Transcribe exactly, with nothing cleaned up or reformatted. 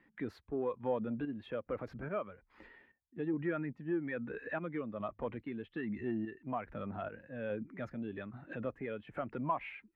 fokus på vad en bilköpare faktiskt behöver. Jag gjorde ju en intervju med en av grundarna, Patrik Illerstig, i marknaden här eh, ganska nyligen, eh, daterad tjugofemte mars